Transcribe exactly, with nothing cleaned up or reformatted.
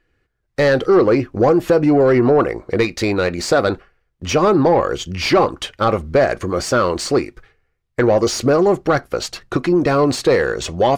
And early one February morning in eighteen ninety-seven, John Mars jumped out of bed from a sound sleep, and while the smell of breakfast cooking downstairs wafted